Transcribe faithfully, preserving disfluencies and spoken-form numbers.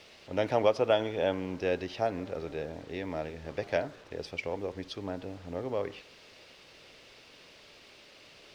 Und dann kam Gott sei Dank ähm, der Dechant, also der ehemalige Herr Becker, der ist verstorben, auf mich zu, meinte, Herr Neugebauer, ich